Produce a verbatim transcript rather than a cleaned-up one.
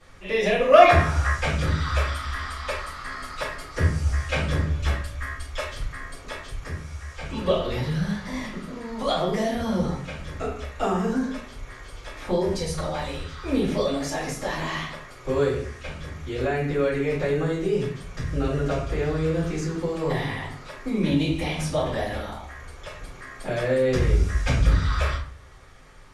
It is head right. బావగారు బావగారు phone చేసుకోవాలి. మీ ఫోన్ ఒకసారి ఇస్తారా? ఓయ్, ఎలాంటి అడిగే టైం అయింది? నన్ను తప్పేమైనా తీసుకుపో. మినీ థ్యాంక్స్ బావగారు.